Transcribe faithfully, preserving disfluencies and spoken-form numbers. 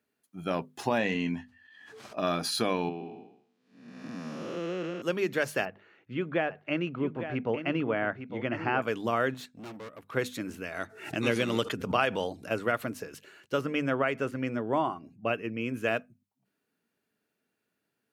the plane. Uh, so let me address that. If you got any group of people anywhere, people you're going to have a large number of Christians there, and they're going to look at the Bible as references. Doesn't mean they're right, doesn't mean they're wrong, but it means that